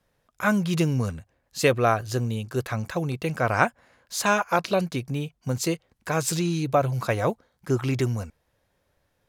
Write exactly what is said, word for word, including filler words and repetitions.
आं गिदोंमोन जेब्ला जोंनि गोथां थावनि टेंकारा सा-आटलान्टिकनि मोनसे गाज्रि बारहुंखायाव गोग्लैदोंमोन।